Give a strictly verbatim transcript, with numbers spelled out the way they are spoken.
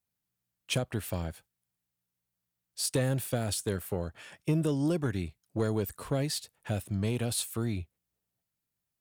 Chapter five. Stand fast, therefore, in the liberty wherewith Christ hath made us free,